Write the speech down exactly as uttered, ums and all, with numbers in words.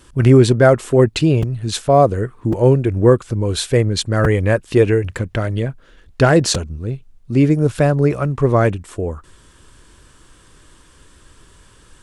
When he was about fourteen, his father, who owned and worked the most famous marionette theater in Catania, died suddenly, leaving the family unprovided for.